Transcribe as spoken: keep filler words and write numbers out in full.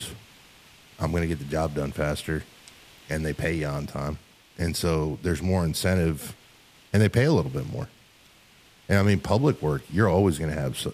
I'm going to get the job done faster, and they pay you on time. And so there's more incentive, and they pay a little bit more. And I mean, public work, you're always going to have